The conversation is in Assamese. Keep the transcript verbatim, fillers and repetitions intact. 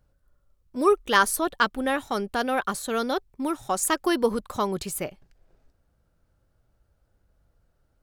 মোৰ ক্লাছত আপোনাৰ সন্তানৰ আচৰণত মোৰ সঁচাকৈ বহুত খং উঠিছে!